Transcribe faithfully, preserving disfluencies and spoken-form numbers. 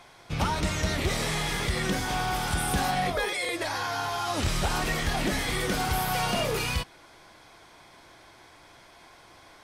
I need a hero, save me now. I need a hero.